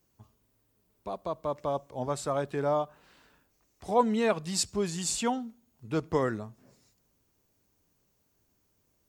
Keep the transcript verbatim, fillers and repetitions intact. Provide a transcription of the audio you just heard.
Pap, pap, pap, pap. On va s'arrêter là. Première disposition de Paul.